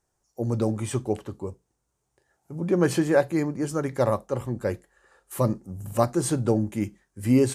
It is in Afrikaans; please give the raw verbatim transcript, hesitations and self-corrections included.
om 'n donkie se kop te koop. Dan moet jy my sê, ek jy moet eers na die karakter gaan kyk, van wat is 'n donkie, wie is